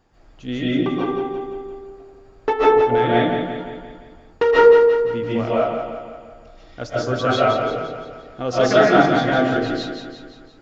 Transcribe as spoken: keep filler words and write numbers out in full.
G, open A, B flat. That's the first half. Now the second half is